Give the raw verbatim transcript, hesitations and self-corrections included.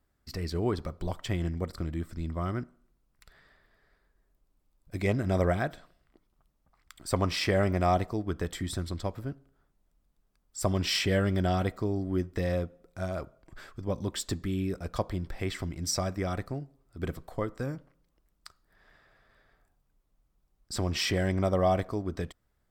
these days are always about blockchain and what it's going to do for the environment. Again, another ad. Someone sharing an article with their two cents on top of it. Someone sharing an article with their uh, with what looks to be a copy and paste from inside the article. A bit of a quote there. Someone sharing another article with their